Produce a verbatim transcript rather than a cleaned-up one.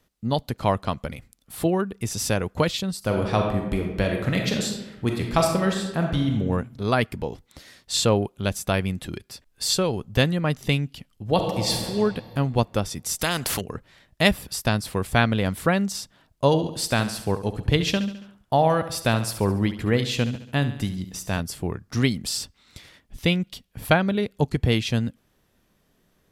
not the car company. Ford is a set of questions that will help you build better connections with your customers and be more likable. So let's dive into it. So then you might think, what is Ford and what does it stand for? F stands for family and friends, O stands for occupation, R stands for recreation, and D stands for dreams. Think family, occupation,